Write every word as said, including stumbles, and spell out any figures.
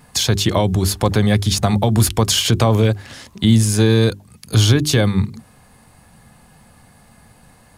trzeci obóz, potem jakiś tam obóz podszczytowy i z życiem